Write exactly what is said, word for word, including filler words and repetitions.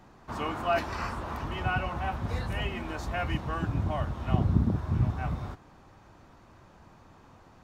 So it's like, I mean, I don't have to stay in this heavy burden part. No.